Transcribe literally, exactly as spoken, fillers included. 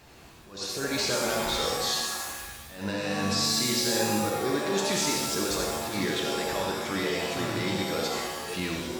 was thirty-seven episodes. And then season, it was two seasons. It was like two years, but they called it three A and three B because if you